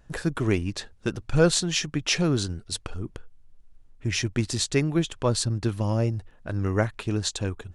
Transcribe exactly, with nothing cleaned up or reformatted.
agreed that the person should be chosen as Pope who should be distinguished by some divine and miraculous token.